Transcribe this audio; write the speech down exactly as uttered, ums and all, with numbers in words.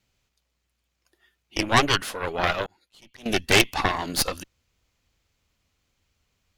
He wandered for a while, keeping the date palms of the